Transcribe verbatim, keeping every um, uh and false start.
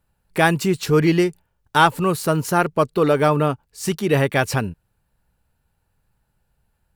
कान्छी छोरीले आफ्नो संसार पत्तो लगाउन सिकिरहेका छन्।